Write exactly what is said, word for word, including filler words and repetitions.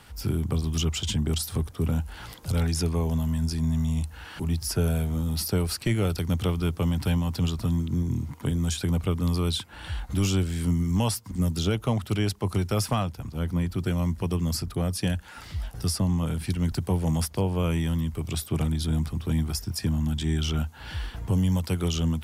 Bardzo duże przedsiębiorstwo, które realizowało no, między innymi ulicę Stojowskiego, ale tak naprawdę pamiętajmy o tym, że to powinno się tak naprawdę nazywać duży most nad rzeką, który jest pokryty asfaltem. Tak? No i tutaj mamy podobną sytuację. To są firmy typowo mostowe i oni po prostu realizują tą, tą inwestycję. Mam nadzieję, że pomimo tego, że my